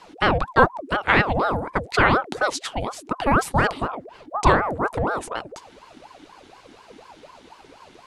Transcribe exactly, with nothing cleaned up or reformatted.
And up the avenue of giant peach trees, the purse led him, down with amazement.